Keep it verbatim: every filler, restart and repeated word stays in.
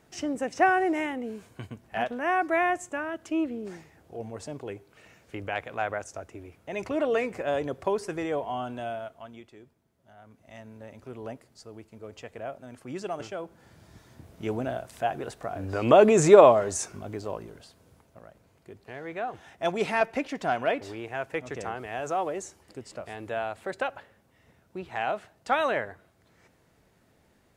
Of Sean and Andy at lab rats dot T V. Or more simply, feedback at lab rats dot T V. And include a link, uh, you know, post the video on, uh, on YouTube um, and uh, include a link so that we can go and check it out. And then if we use it on the show, you win a fabulous prize. The mug is yours. The mug is all yours. All right, good. There we go. And we have picture time, right? We have picture okay. time, as always. Good stuff. And uh, first up, we have Tyler.